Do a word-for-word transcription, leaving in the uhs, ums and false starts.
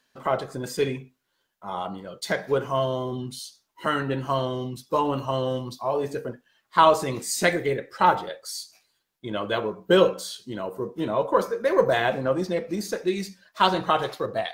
projects in the city. Um, you know, Techwood Homes, Herndon Homes, Bowen Homes, all these different housing segregated projects, you know, that were built, you know, for, you know, of course they, they were bad. You know, these these these housing projects were bad.